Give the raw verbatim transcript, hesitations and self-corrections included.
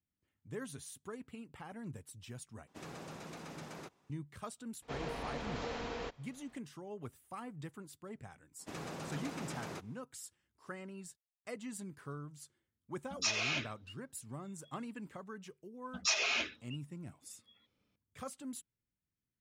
There's a spray paint pattern that's just right. New Custom Spray five in one gives you control with five different spray patterns, so you can tackle nooks, crannies, edges, and curves without worrying about drips, runs, uneven coverage, or anything else. Custom